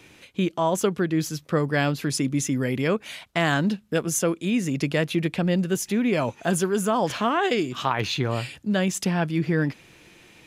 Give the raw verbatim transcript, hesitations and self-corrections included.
He also produces programs for C B C Radio, and it was so easy to get you to come into the studio as a result. Hi. Hi, Sheila. Nice to have you here.